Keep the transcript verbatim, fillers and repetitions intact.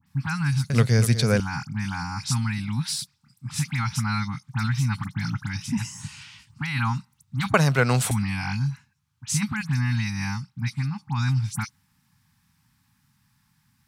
lo que has dicho de la, de la sombra y luz, sé que va a sonar algo tal vez inapropiado lo que decías, pero yo, por ejemplo, en un funeral siempre he tenido la idea de que no podemos estar